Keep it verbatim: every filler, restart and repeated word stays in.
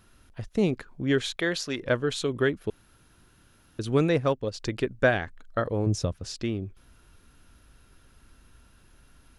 I think we are scarcely ever so grateful as when they help us to get back our own self-esteem.